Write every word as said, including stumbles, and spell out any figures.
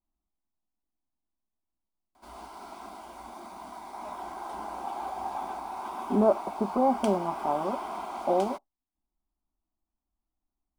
No, si puede ser un asador o